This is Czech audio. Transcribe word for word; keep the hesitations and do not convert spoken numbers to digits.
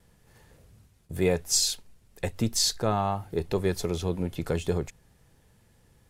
věc etická, je to věc rozhodnutí každého člověka.